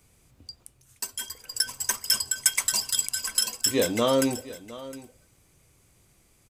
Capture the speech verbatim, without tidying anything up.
Yeah, non, yeah, non.